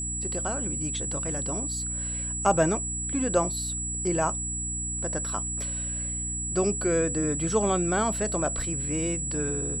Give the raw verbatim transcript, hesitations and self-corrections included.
et cetera. Je lui ai dit que j'adorais la danse. Ah ben non, plus de danse. Et là, patatras. Donc, euh, de, du jour au lendemain, en fait, on m'a privé de